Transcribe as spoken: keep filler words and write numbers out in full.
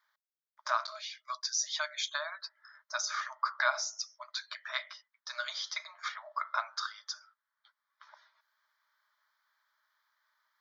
Dadurch wird sichergestellt, dass Fluggast und Gepäck den richtigen Flug antreten.